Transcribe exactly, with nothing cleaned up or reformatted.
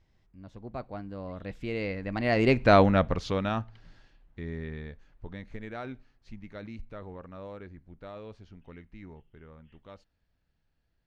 nos ocupa cuando refiere de manera directa a una persona, eh, porque en general sindicalistas, gobernadores, diputados es un colectivo, pero en tu caso...